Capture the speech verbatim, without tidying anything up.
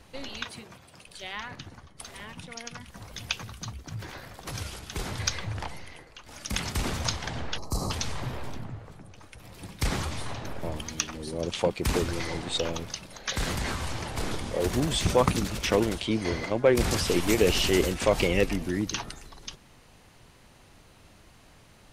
Do YouTube Jack, Max or whatever. Oh, why the fuck you put me on the other side? Oh, who's fucking controlling keyboard? Nobody gonna say hear that shit and fucking heavy breathing.